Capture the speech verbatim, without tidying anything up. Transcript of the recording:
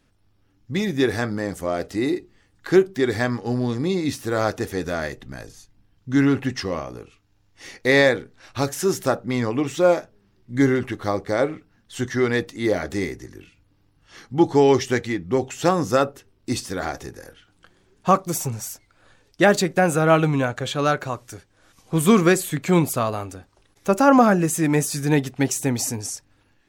Bir dirhem menfaati, kırk dirhem umumi istirahate feda etmez. Gürültü çoğalır. Eğer haksız tatmin olursa, gürültü kalkar, sükûnet iade edilir. Bu koğuştaki doksan zat istirahat eder. Haklısınız. Gerçekten zararlı münakaşalar kalktı. Huzur ve sükûn sağlandı. Tatar Mahallesi mescidine gitmek istemişsiniz.